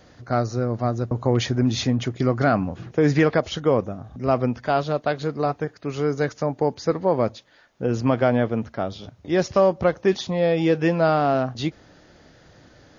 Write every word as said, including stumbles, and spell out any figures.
Pokazy o wadze około siedemdziesiąt kilogramów. To jest wielka przygoda dla wędkarzy, a także dla tych, którzy zechcą poobserwować zmagania wędkarzy. Jest to praktycznie jedyna dzika